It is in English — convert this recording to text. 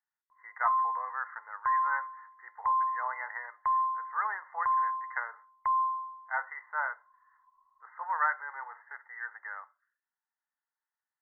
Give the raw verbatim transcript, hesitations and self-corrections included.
He got pulled over for no reason. People have been yelling at him. It's really unfortunate because, as he said, the civil rights movement was fifty years ago.